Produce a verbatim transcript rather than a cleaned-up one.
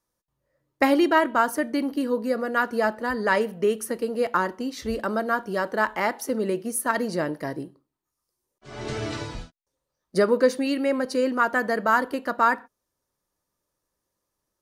पहली बार बासठ दिन की होगी अमरनाथ यात्रा, लाइव देख सकेंगे आरती। श्री अमरनाथ यात्रा ऐप से मिलेगी सारी जानकारी। जम्मू कश्मीर में मचेल माता दरबार के कपाट